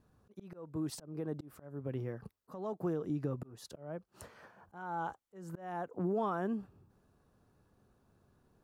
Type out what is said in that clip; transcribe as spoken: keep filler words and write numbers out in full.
ego boost I'm going to do for everybody here. Colloquial ego boost, all right? Uh, is that one,